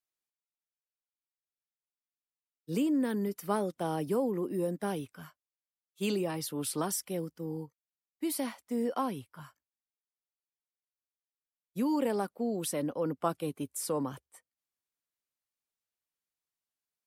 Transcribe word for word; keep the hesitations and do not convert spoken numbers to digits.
Linnan nyt valtaa jouluyön taika. Hiljaisuus laskeutuu, pysähtyy aika. Juurella kuusen on paketit somat.